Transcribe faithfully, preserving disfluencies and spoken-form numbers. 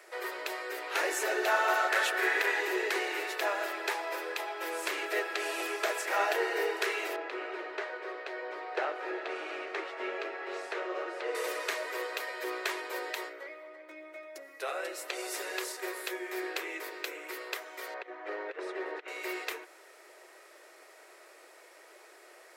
Heiße Lava spül ich dann, sie wird niemals kalt werden, dafür lieb ich dich so sehr. Da ist dieses Gefühl in mir, es gibt jeden.